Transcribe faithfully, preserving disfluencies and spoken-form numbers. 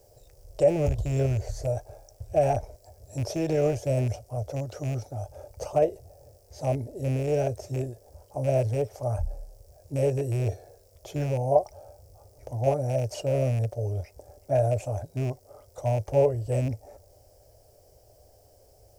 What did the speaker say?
genudgivelse af en C D-udsendelse fra to tusind og tre, som i mere tid har været væk fra nettet i tyve år på grund af et servernedbrud, men altså nu kommer på igen.